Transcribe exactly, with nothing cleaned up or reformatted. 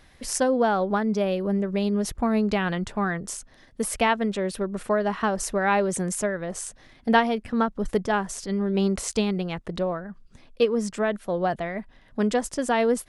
so well one day when the rain was pouring down in torrents. The scavengers were before the house where I was in service, and I had come up with the dust and remained standing at the door. It was dreadful weather, when just as I was